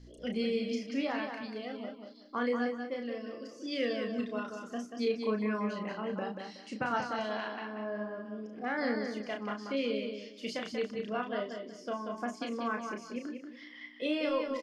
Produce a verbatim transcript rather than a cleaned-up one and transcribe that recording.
Des biscuits à la cuillère, on les appelle, heu, aussi, heu, boudoirs. C'est ça ce qui est connu en général. Bah, tu pars à cha hem, à un supermarché et tu cherches les boudoirs, heu, ils sont facilement accessibles et au